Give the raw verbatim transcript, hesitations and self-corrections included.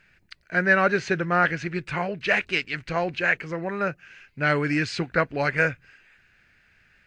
And then I just said to Marcus, "Have you told Jack yet? You've told Jack," because I wanted to know whether you sucked up like a